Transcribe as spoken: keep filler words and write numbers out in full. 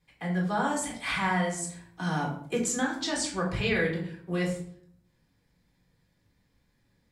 And the vase has, uh, it's not just repaired with